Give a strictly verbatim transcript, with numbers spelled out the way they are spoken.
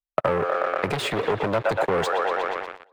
I guess you opened up the course.